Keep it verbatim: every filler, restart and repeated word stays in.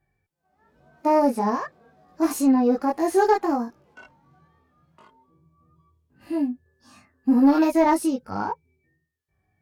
どうじゃわしの浴衣姿は。ふん、物珍しいか